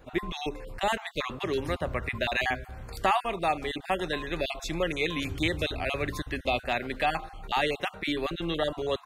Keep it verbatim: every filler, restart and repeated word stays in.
ಕಾರ್ಮಿಕರೊಬ್ಬರು ಮೃತಪಟ್ಟಿದ್ದಾರೆ. ಸ್ಥಾವರದ ಮೇಲ್ಭಾಗದಲ್ಲಿರುವ ಚಿಮಣಿಯಲ್ಲಿ ಕೇಬಲ್ ಅಳವಡಿಸುತ್ತಿದ್ದ ಕಾರ್ಮಿಕ ಆಯ ತಪ್ಪಿ ಒಂದು ನೂರ ಮೂವತ್ತು